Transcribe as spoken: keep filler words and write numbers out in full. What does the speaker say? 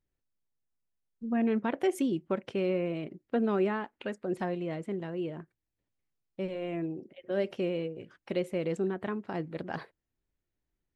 Bueno, en parte sí, porque pues no había responsabilidades en la vida. Em, eso de que crecer es una trampa, es verdad.